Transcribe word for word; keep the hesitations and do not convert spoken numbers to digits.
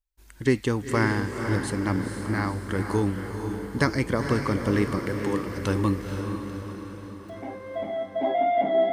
Rê châu và lực sẽ nằm nào rồi cùng đang ai gạo tôi còn phải lấy bằng đệm bột tới mừng